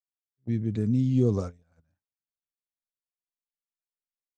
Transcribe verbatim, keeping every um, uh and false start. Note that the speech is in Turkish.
Birbirlerini yiyorlar yani.